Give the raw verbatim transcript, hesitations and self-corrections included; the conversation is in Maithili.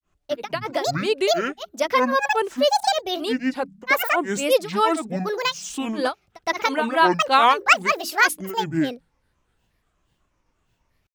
एकटा गर्मीक दिन जखन हम अपन फ्रिज के बेहनी छत्ता सँ बेसी जोर सँ गुनगुनाइत सुनलहुँ तखन हमरा कान पर विश्वास नहि भेल।